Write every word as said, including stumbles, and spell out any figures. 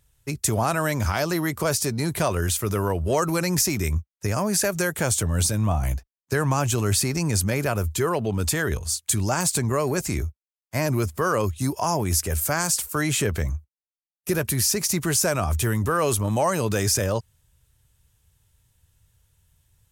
To honoring highly requested new colors for their award-winning seating, they always have their customers in mind. Their modular seating is made out of durable materials to last and grow with you. And with Burrow, you always get fast, free shipping. Get up to sixty percent off during Burrow's Memorial Day sale